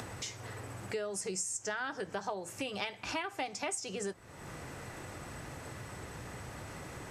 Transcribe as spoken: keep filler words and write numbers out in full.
girls who started the whole thing. And how fantastic is it